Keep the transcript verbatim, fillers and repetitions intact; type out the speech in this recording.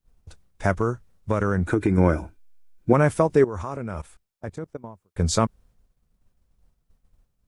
pepper, butter and cooking oil. When I felt they were hot enough, I took them off for consumption.